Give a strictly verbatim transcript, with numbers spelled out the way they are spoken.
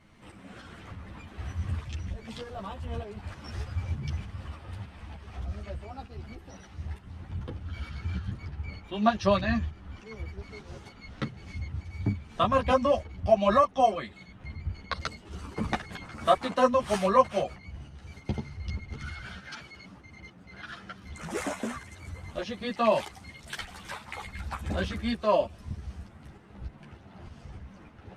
La mancha, ya la vi. Es un manchón, ¿eh? Está marcando como loco, güey. Está pitando como loco. Está chiquito. Está chiquito.